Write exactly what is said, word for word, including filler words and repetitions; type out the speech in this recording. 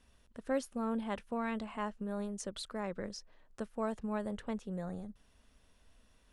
The first loan had four and a half million subscribers, the fourth more than twenty million.